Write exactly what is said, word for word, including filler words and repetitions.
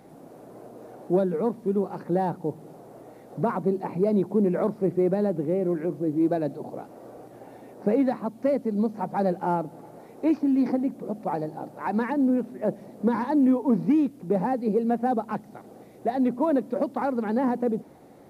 والعرف له أخلاقه. بعض الأحيان يكون العرف في بلد غير العرف في بلد أخرى. فإذا حطيت المصحف على الأرض، إيش اللي يخليك تحطه على الأرض مع أنه يص... مع أنه يؤذيك بهذه المثابة أكثر؟ لأن كونك تحطه على الأرض معناها تبت